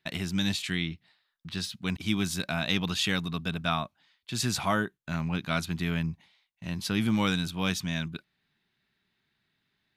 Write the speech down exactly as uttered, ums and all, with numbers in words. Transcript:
his ministry, just when he was uh, able to share a little bit about just his heart, um, what God's been doing. And so even more than his voice, man, but